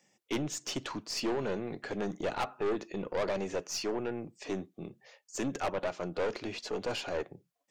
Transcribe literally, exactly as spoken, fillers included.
Institutionen können ihr Abbild in Organisationen finden, sind aber davon deutlich zu unterscheiden.